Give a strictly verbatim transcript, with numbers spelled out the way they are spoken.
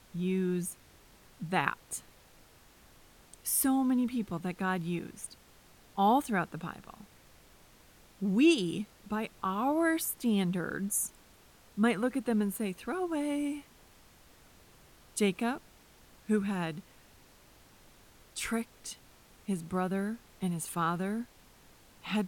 use that. So many people that God used all throughout the Bible. We, by our standards, might look at them and say, throw away. Jacob, who had tricked his brother and his father, had